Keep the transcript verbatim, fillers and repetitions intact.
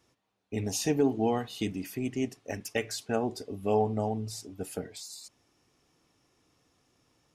In a civil war he defeated and expelled Vonones the First.